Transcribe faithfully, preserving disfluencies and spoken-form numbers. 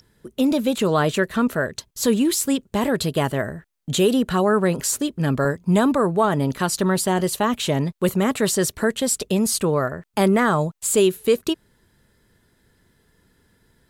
Individualize your comfort so you sleep better together. J D Power ranks Sleep Number number one in customer satisfaction with mattresses purchased in-store. And now, save fifty